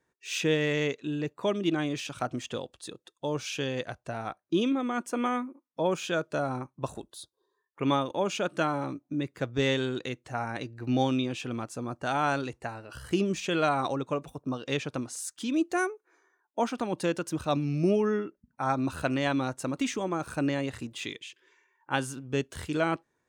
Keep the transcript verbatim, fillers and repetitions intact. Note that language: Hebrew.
שלכל מדינה יש אחת משתי אופציות, או שאתה עם המעצמה, או שאתה בחוץ. כלומר, או שאתה מקבל את ההגמוניה של המעצמת העל, את הערכים שלה, או לכל הפחות מראה שאתה מסכים איתם, או שאתה מוצא את עצמך מול המחנה המעצמתי, שהוא המחנה היחיד שיש. אז בתחילת